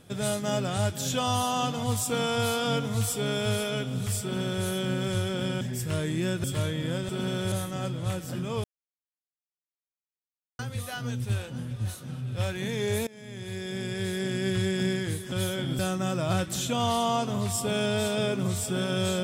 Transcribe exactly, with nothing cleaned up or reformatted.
دم العطشان حسین حسین حسین سید سید المظلوم همین دمته غریب دم العطشان حسین حسین